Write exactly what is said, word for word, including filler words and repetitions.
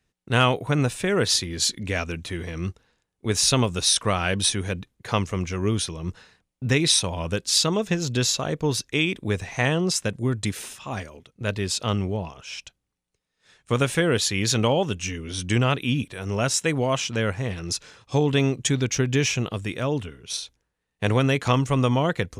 Now when the Pharisees gathered to him, with some of the scribes who had come from Jerusalem, they saw that some of his disciples ate with hands that were defiled, that is, unwashed. For the Pharisees and all the Jews do not eat unless they wash their hands, holding to the tradition of the elders. And when they come from the marketplace,